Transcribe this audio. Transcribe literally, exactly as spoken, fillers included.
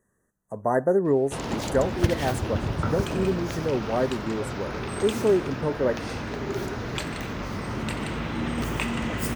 Abide by the rules. You don't need to ask questions. You don't even need to know why the rules work. Basically, in poker, like,